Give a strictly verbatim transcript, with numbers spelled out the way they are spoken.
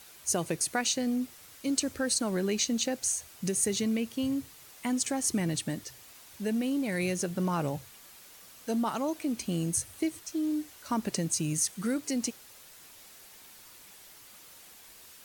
self-expression, interpersonal relationships, decision-making, and stress management, the main areas of the model. The model contains fifteen competencies grouped into